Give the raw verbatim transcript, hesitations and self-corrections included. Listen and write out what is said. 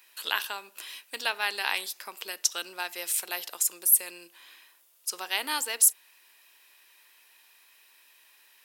Lacher mittlerweile eigentlich komplett drin, weil wir vielleicht auch so ein bisschen souveräner, selbst